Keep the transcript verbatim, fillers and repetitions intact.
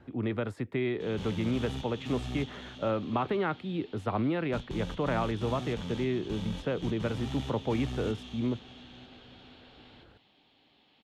univerzity do dění ve společnosti. Máte nějaký záměr, jak, jak to realizovat, jak tedy více univerzitu propojit s tím